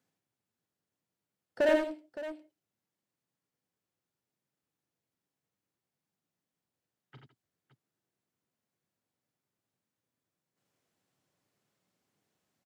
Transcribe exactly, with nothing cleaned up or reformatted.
그래, 그래.